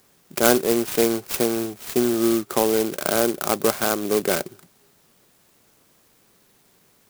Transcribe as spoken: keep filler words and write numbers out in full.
Gan Eng Seng, Cheng Xinru Colin, and Abraham Logan.